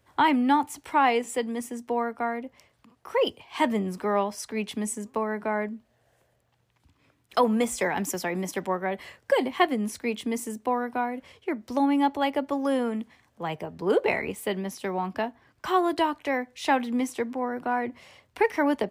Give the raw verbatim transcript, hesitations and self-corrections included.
I'm not surprised, said Missus Beauregard. Great heavens, girl, screeched Missus Beauregard. Oh, Mister, I'm so sorry, Mister Beauregard. Good heavens, screeched Missus Beauregard. You're blowing up like a balloon. Like a blueberry, said Mister Wonka. Call a doctor, shouted Mister Beauregard. Prick her with a